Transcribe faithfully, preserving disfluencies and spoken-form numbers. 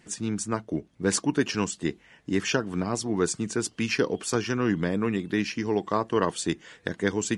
znaku. Ve skutečnosti je však v názvu vesnice spíše obsaženo jméno někdejšího lokátora vsi, jakéhosi